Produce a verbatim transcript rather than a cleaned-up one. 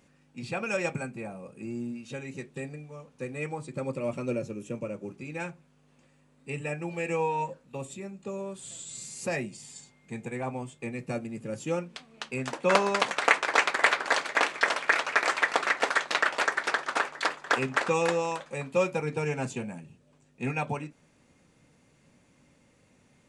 Y ya me lo había planteado. Y ya le dije, tengo, tenemos, estamos trabajando la solución para Curtina. Es la número doscientos seis que entregamos en esta administración. En todo... En todo, en todo el territorio nacional. En una política